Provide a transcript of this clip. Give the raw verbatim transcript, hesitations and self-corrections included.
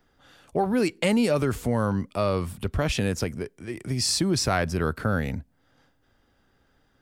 or really any other form of depression. It's like the, the, these suicides that are occurring.